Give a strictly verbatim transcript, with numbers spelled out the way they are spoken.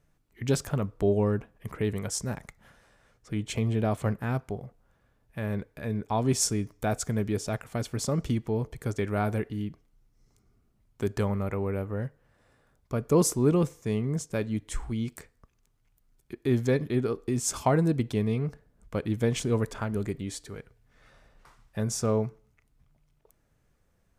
You're just kind of bored and craving a snack. So you change it out for an apple. And and obviously that's going to be a sacrifice for some people because they'd rather eat the donut or whatever. But those little things that you tweak, event it it's hard in the beginning, but eventually over time you'll get used to it. And so